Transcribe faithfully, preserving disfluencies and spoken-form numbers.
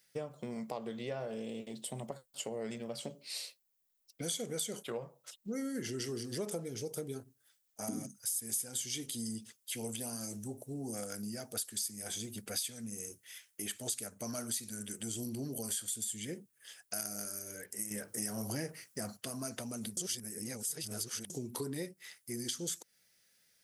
Bien qu'on parle de l'I A et de son impact sur l'innovation. Bien sûr, bien sûr. Tu vois? Oui, oui, je, je, je vois très bien, je vois très bien. Euh, c'est, c'est un sujet qui, qui revient beaucoup euh, en I A parce que c'est un sujet qui passionne et, et je pense qu'il y a pas mal aussi de, de, de zones d'ombre sur ce sujet. Euh, et, et en vrai, il y a pas mal, pas mal de choses qu'on connaît et des choses